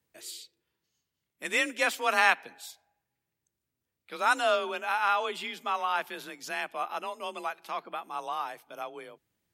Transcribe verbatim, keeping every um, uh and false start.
Yes. And then guess what happens? Because I know, and I always use my life as an example. I don't normally like to talk about my life, but I will.